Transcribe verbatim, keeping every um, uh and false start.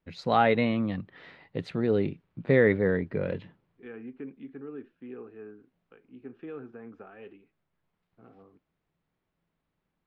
You're sliding, and it's really very, very good. Yeah, you can you can really feel his you can feel his anxiety. Um,